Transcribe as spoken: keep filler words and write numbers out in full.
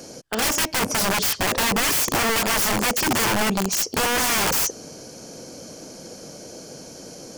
Развитые рис и магазин затягивались, и у нас